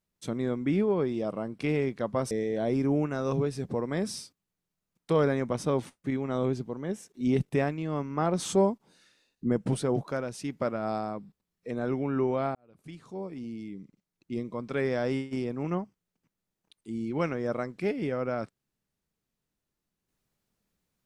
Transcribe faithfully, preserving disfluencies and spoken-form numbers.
sonido en vivo y arranqué capaz eh, a ir una o dos veces por mes. Todo el año pasado fui una o dos veces por mes y este año en marzo me puse a buscar así para en algún lugar fijo y, y encontré ahí en uno. Y bueno, y arranqué y ahora